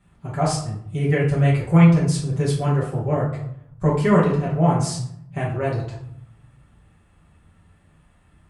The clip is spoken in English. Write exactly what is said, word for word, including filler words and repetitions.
Augustine, eager to make acquaintance with this wonderful work, procured it at once and read it.